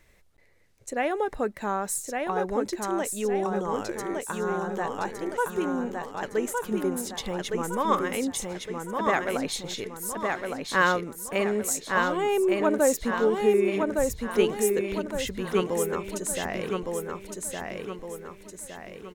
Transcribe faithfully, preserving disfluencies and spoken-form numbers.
Today on my podcast, Today on my I podcast, wanted to let you all know, wanted to let you all uh, know that I think I've been uh, that at least convinced to change my mind, change my mind about relationships, about relationships, um, and um, I'm and one of those people who one of those people thinks that people should be humble enough to say, humble enough to say, humble enough to say.